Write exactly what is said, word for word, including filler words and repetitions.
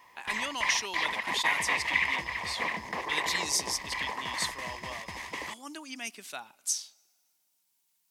And you're not sure whether Christianity is good news, whether Jesus is, is good news for our world. I wonder what you make of that.